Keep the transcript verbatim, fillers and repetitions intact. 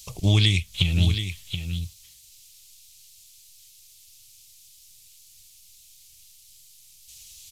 وليه يعني وليه يعني